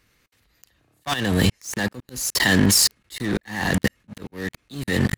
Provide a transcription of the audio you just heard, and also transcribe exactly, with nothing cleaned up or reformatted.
Finally, Snagglepuss tends to add the word even